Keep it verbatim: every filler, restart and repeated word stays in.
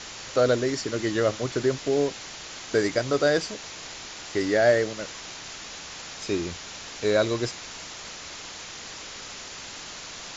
todas las leyes, sino que llevas mucho tiempo dedicándote a eso, que ya es una... Sí, es algo que